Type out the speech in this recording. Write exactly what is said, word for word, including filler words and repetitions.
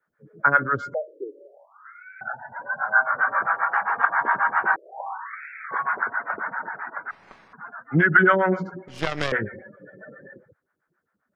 and respected. N'oublions jamais